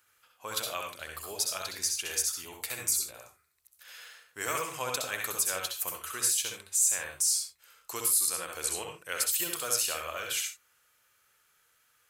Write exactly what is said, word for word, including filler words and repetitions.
heute Abend ein großartiges Jazz-Trio kennenzulernen. Wir hören heute ein Konzert von Christian Sands. Kurz zu seiner Person, er ist vierunddreißig Jahre alt,